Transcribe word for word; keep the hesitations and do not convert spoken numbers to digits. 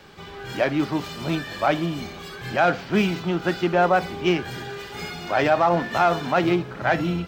Я вижу сны твои, я жизнью за тебя в ответе. Твоя волна в моей крови,